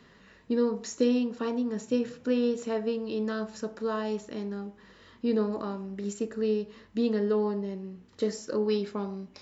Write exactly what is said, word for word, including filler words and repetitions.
you know staying finding a safe place, having enough supplies, and um, you know um, basically being alone and just away from